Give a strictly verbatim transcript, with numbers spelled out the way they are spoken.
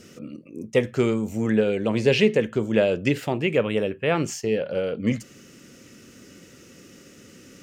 tel que vous l'envisagez, tel que vous la défendez, Gabrielle Alpern, c'est euh, multi